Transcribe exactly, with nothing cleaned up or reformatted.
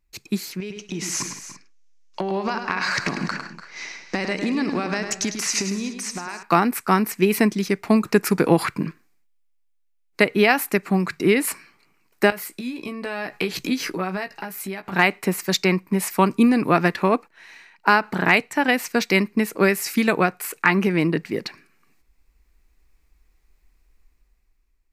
Ich-Weg ist. Aber Achtung! Bei der Innenarbeit gibt es für mich zwei ganz, ganz wesentliche Punkte zu beachten. Der erste Punkt ist, dass ich in der Echt-Ich-Arbeit ein sehr breites Verständnis von Innenarbeit habe, ein breiteres Verständnis als vielerorts angewendet wird.